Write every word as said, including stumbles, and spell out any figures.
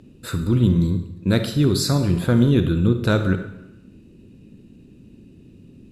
Bouligny naquit au sein d'une famille de notables.